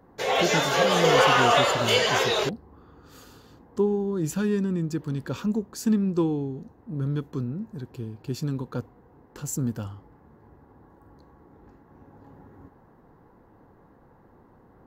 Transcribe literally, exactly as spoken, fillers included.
끝까지 살아가는 모습을 볼 수가 있었고, 또 이 사이에는 이제 보니까 한국 스님도 몇몇 분 이렇게 계시는 것 같았습니다.